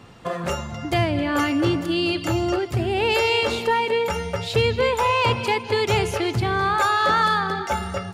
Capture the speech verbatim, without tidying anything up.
दयानिधि भूतेश्वर शिव है चतुर सुजान,